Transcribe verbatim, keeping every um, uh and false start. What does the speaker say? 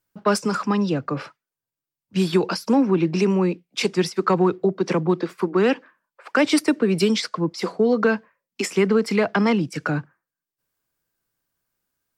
опасных маньяков. В ее основу легли мой четвертьвековой опыт работы в эф бэ эр в качестве поведенческого психолога и следователя-аналитика.